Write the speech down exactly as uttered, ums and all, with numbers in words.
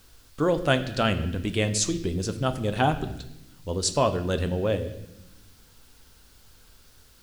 Burl thanked Diamond and began sweeping as if nothing had happened, while his father led him away.